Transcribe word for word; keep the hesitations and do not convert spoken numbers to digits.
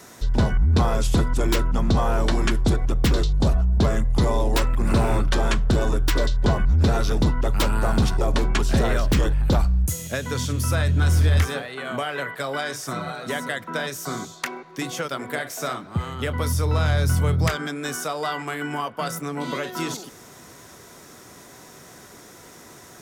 Моя шестилетняя улетит и приква. Бэнкролл, рок-н-ролл, джойнт, делай пеплом. Я живу так, потому что выпускаю скейта. Это Шимсайд на связи, Балер Калайсон, я как Тайсон. Ты чё там, как сам? Я посылаю свой пламенный салам моему опасному братишке.